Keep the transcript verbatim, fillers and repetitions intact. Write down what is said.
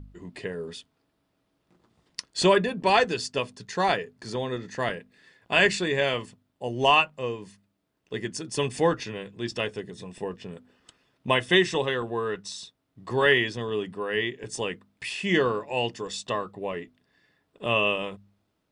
who cares? So I did buy this stuff to try it because I wanted to try it. I actually have a lot of, like, it's it's unfortunate, at least I think it's unfortunate. My facial hair where it's gray isn't really gray. It's like pure ultra stark white. Uh,